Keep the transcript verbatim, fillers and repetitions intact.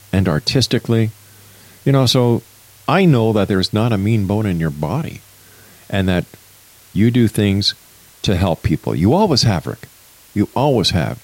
and artistically. You know, so I know that there's not a mean bone in your body and that you do things to help people. You always have, Rick. You always have.